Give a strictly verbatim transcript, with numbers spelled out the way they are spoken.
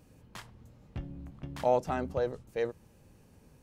All-time favorite.